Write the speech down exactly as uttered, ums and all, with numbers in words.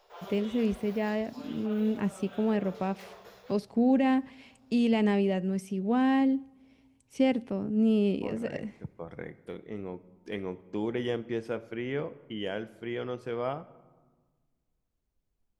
Él se viste ya mm, así como de ropa f- oscura y la Navidad no es igual, ¿cierto? Ni, o sea, Correcto, correcto. En, oc- en octubre ya empieza frío y ya el frío no se va